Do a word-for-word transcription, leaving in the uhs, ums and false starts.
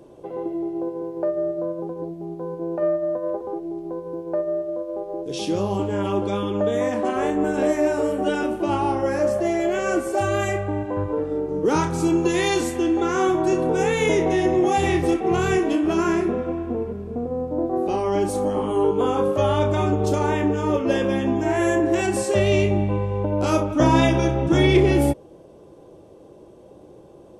The shore now gone behind the hills, the forest in our sight, rocks and distant mountains bathed in waves of blinding light. Forests from afar gone chime, no living man has seen a private prehistory.